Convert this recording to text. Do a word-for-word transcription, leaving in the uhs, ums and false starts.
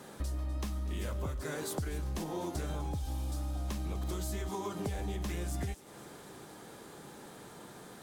Я покаюсь пред Богом, но кто сегодня не без греха?